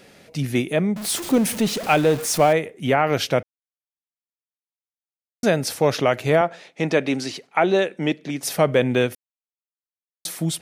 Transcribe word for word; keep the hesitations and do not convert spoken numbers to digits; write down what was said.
die W M zukünftig alle zwei Jahre stattfindet. Konsensvorschlag her, hinter dem sich alle Mitgliedsverbände Fußball